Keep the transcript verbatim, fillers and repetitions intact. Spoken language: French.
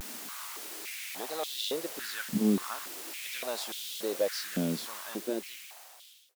Métallurgien de plusieurs programmes internationaux des vaccinations.